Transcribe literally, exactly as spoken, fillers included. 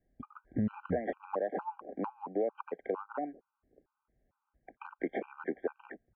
двадцать килограмм.